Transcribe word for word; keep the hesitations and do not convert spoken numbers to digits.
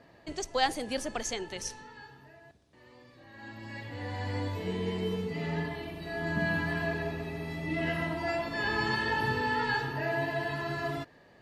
puedan sentirse presentes.